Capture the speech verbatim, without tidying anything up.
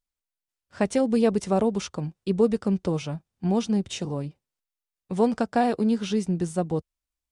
Хотел бы я быть воробушком и бобиком тоже, можно и пчелой. Вон какая у них жизнь беззаботная.